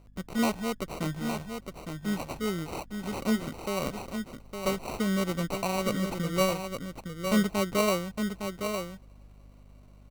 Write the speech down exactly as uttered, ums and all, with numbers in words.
I cannot help it somehow. These trees, this ancient forest, those two knitted into all that makes me live. And if I go, and if I go,